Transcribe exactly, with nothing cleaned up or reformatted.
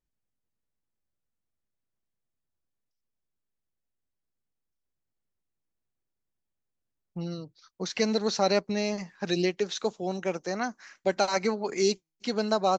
हम्म। उसके अंदर वो सारे अपने रिलेटिव्स को फोन करते हैं ना, बट आगे वो एक ही बंदा बात